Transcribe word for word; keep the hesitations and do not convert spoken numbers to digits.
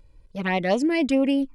Yet I does my duty